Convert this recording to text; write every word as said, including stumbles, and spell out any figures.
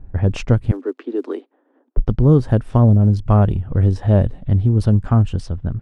had struck him repeatedly, but the blows had fallen on his body or his head, and he was unconscious of them.